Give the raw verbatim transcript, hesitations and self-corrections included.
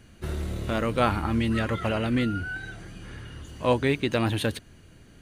barokah, amin ya robbal alamin. Oke, kita langsung saja.